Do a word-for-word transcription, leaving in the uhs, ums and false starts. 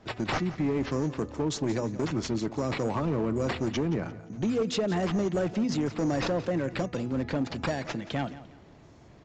the C P A firm for closely held businesses across Ohio and West Virginia. B H M has made life easier for myself and our company when it comes to tax and accounting.